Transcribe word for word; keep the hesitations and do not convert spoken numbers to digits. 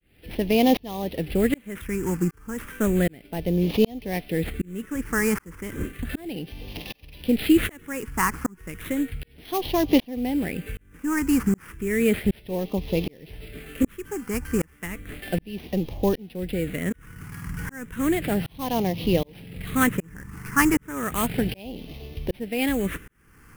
Savannah's knowledge of Georgia history will be pushed to the limit by the museum director's uniquely furry assistant, Honey. Can she separate fact from fiction? How sharp is her memory? Who are these mysterious historical figures? Can she predict the effects of these important Georgia events? Her opponents are hot on her heels, taunting her, trying to throw her off her game. But Savannah will